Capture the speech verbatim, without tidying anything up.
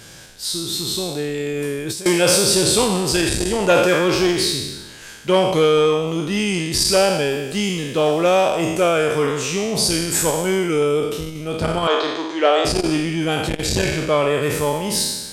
Ce, ce sont des, c'est une association que nous essayons d'interroger ici. Donc euh, on nous dit l'islam est din, dawla, État et religion. C'est une formule euh, qui notamment a été popularisée au début du vingtième siècle par les réformistes.